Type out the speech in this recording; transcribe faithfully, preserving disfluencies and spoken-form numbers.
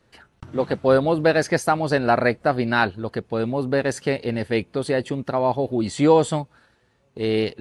Lo que podemos ver es que estamos en la recta final, lo que podemos ver es que en efecto se ha hecho un trabajo juicioso, eh,